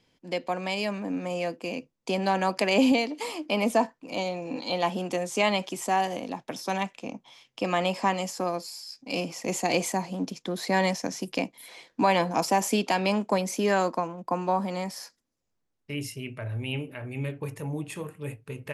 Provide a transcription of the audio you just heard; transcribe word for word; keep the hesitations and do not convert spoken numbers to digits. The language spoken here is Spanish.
de por medio, me- medio que tiendo a no creer en esas, en, en las intenciones quizás de las personas que, que manejan esos, es- esa- esas instituciones. Así que, bueno, o sea, sí, también coincido con, con vos en eso. Sí, sí, para mí, a mí me cuesta mucho respetar